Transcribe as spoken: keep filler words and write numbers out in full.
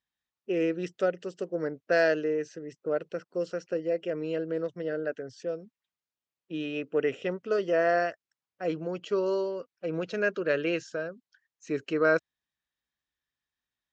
He visto hartos documentales, he visto hartas cosas hasta allá que a mí al menos me llaman la atención. Y por ejemplo, ya hay mucho, hay mucha naturaleza. Si es que vas